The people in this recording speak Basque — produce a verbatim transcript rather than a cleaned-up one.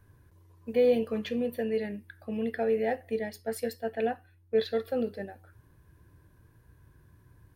Gehien kontsumitzen diren komunikabideak dira espazio estatala birsortzen dutenak.